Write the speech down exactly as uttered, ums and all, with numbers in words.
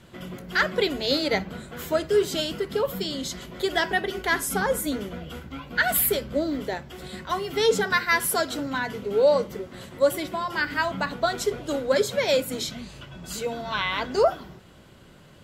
A primeira foi do jeito que eu fiz, que dá para brincar sozinho. A segunda, ao invés de amarrar só de um lado e do outro, vocês vão amarrar o barbante duas vezes. De um lado